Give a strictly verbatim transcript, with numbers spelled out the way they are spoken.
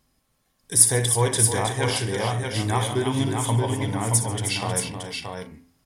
Es fällt heute daher schwer, die Nachbildungen vom Original zu unterscheiden.